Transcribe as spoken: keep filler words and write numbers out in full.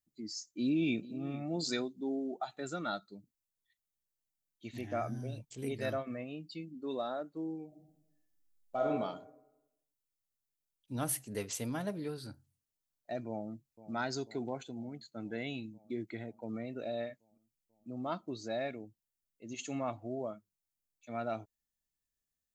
e um museu do artesanato, que fica Ah, bem que legal. literalmente do lado para o mar. Nossa, que deve ser maravilhoso. É bom. Mas o que eu gosto muito também, e o que eu recomendo, é no Marco Zero, existe uma rua chamada